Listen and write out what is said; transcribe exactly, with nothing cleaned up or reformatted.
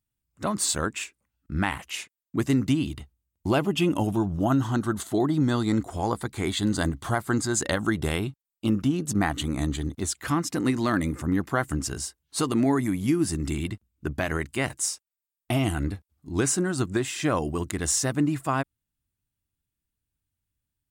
Don't search. Match with Indeed. Leveraging over one hundred forty million qualifications and preferences every day, Indeed's matching engine is constantly learning from your preferences. So the more you use Indeed, the better it gets. And listeners of this show will get a seventy-five